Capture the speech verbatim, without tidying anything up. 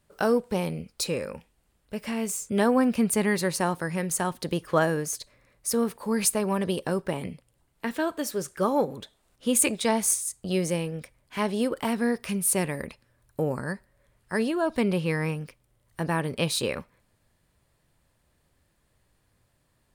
open to, because no one considers herself or himself to be closed, so of course they want to be open. I felt this was gold. He suggests using, have you ever considered, or are you open to hearing about an issue?